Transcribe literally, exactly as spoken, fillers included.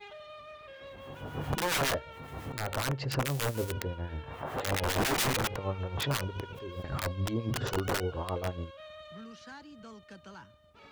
நான் கான்சியஸாக குழந்தை பெற்றுக்கினேன், அடுத்த பன்னெண்டு நிமிஷம் வந்து பெற்றுக்கினேன் அப்படின்ட்டு சொல்கிற ஒரு ஆளா நீ? Glossari del català